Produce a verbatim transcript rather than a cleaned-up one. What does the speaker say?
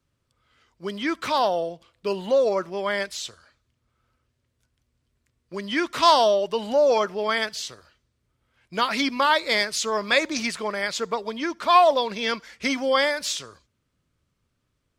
When you call, the Lord will answer. When you call, the Lord will answer. Not he might answer, or maybe he's going to answer, but when you call on him, he will answer.